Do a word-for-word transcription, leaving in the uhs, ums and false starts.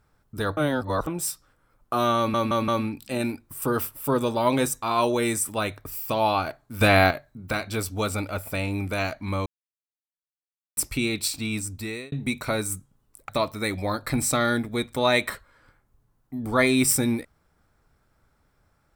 their arms. Um, um, um, and for for the longest, I always like thought that that just wasn't a thing that most PhDs did, because I thought that they weren't concerned with like race and